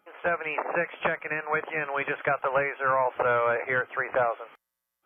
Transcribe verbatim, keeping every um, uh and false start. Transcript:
seventy-six checking in with you, and we just got the laser also uh, here at three thousand.